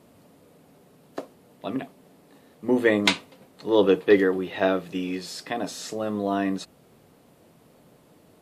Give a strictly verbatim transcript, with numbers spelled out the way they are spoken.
let me know. Moving a little bit bigger, we have these kind of slim lines.